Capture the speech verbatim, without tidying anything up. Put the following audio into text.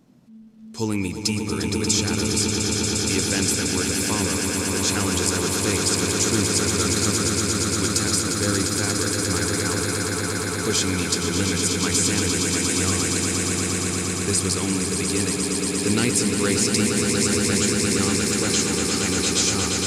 pulling me deeper into its shadows, the events that were to follow, the challenges I would face, and the truths I would uncover, would test the very fabric of my reality, pushing me to the limits of my sanity and beyond. This was only the beginning. The nights embraced deeply as I ventured beyond the threshold of Heinrich's shop.